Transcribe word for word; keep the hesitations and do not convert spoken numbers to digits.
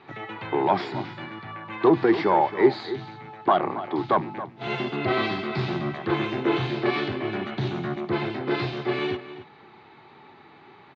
L'Osni. Tot això és per tothom.